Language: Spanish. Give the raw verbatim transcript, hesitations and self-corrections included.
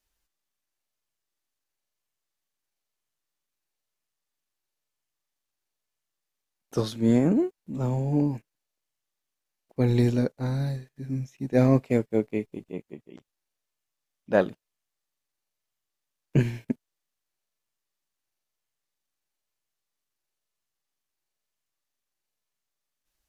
¿Dos bien? No. ¿Cuál es la...? Ah, es un siete. Ah, ok, ok, ok, ok, ok, ok, ok. Dale.